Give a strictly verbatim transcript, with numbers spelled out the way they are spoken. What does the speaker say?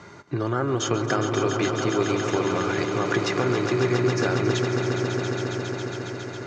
Non hanno soltanto l'obiettivo di informare, ma principalmente di realizzare un